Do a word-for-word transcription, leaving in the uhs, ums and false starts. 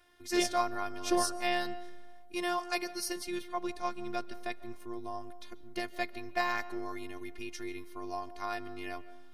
exist yeah. on Romulus. Sure. And, you know, I get the sense he was probably talking about defecting for a long time, defecting back or, you know, repatriating for a long time, and, you know,